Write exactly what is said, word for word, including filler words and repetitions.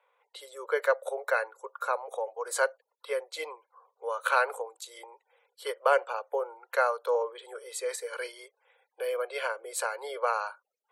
ที่อยู่ใกล้กับโครงการขุดค้ำของบริษัทเทียนจินหัวค้านของจีนเขตบ้านผาป่นกล่าวต่อวิทยุเอเชียเสรีในวันที่ห้าเมษายนนี้ว่า